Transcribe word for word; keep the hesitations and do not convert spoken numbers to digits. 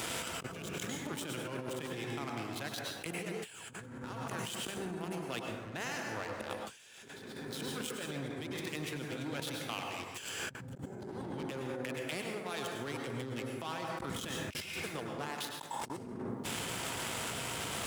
three percent of voters say the economy is excellent. And yet, we're out there spending money like mad right now. Consumer spending, the biggest engine of the U S economy, at an annualized rate of nearly five percent just in the last